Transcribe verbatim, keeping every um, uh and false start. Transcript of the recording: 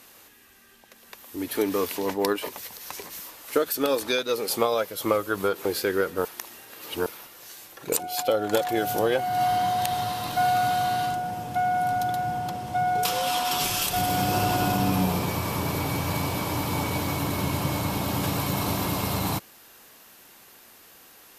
in between both floorboards. Truck smells good, doesn't smell like a smoker, but my cigarette burn. Go ahead and start it up here for you.